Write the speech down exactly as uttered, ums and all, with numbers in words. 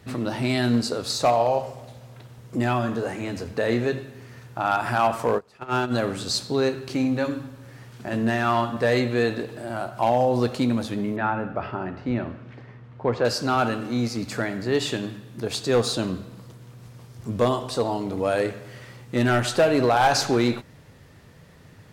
from the hands of Saul, now into the hands of David. Uh, how for a time there was a split kingdom, and now David, uh, all the kingdom has been united behind him. Of course, that's not an easy transition. There's still some bumps along the way. In our study last week,